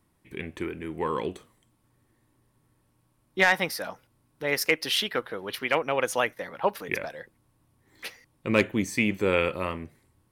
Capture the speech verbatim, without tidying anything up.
into a new world. Yeah, I think so. They escaped to Shikoku, which we don't know what it's like there, but hopefully it's yeah. better. And like we see the um,